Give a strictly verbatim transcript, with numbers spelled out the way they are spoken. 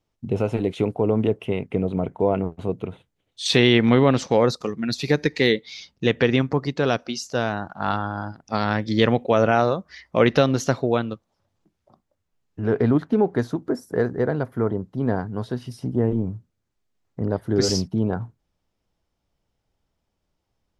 de esa selección Colombia que, que nos marcó a nosotros. Sí, muy buenos jugadores colombianos. Fíjate que le perdí un poquito la pista a, a Guillermo Cuadrado. ¿Ahorita dónde está jugando? Lo- El último que supe es- er- era en la Fiorentina, no sé si sigue ahí, en la Pues Fiorentina.